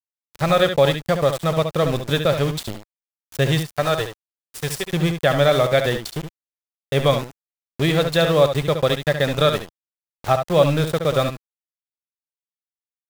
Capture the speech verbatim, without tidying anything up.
ସ୍ଥାନରେ ପରୀକ୍ଷା ପ୍ରଶ୍ନପତ୍ର ମୁଦ୍ରିତ ହେଉଛି ସେହି ସ୍ଥାନରେ ସିସିଟିଭି କ୍ୟାମେରା ଲଗାଯାଇଛି ଏବଂ ଦୁଇ ହଜାରରୁ ଅଧିକ ପରୀକ୍ଷା କେନ୍ଦ୍ରରେ ଧାତୁ ଅନ୍ୱେଷକ ଯନ୍ତ୍ର